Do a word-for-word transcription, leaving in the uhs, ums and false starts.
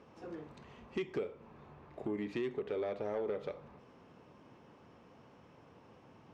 hikka kurite ko talata hawrata